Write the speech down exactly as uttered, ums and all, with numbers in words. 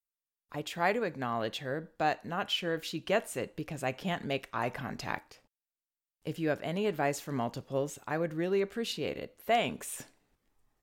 I try to acknowledge her, but not sure if she gets it because I can't make eye contact. If you have any advice for multiples, I would really appreciate it. Thanks!